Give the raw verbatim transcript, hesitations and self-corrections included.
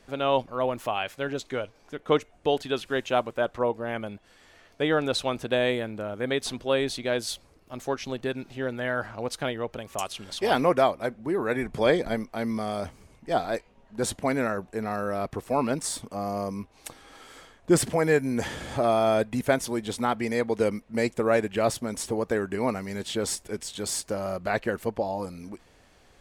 seven oh or oh and five. They're just good. Coach Bolte does a great job with that program, and they earned this one today, and uh, they made some plays. You guys unfortunately didn't here and there. Uh, what's kind of your opening thoughts from this one? Yeah, no doubt. I, we were ready to play. I'm, I'm, uh, yeah, I disappointed in our in our uh, performance. Um, disappointed in uh, defensively just not being able to make the right adjustments to what they were doing. I mean, it's just it's just uh, backyard football, and we,